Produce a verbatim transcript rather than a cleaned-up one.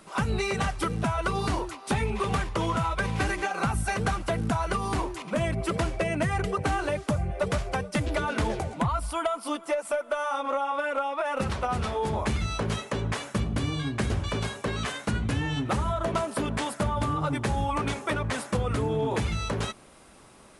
అన్ని నా చుట్టాలు చెంగుమంటూ రావే తిరగ రాసేద్దాం చట్టాలు నేర్చుకుంటే నేర్పుతాలే కొత్త కొత్త చిట్కాలు మాసు డాన్సు చేసేద్దాం రావే రావే రత్తాలు నారు డాన్సు చూస్తావా అది పూలు నింపిన పిస్తోలు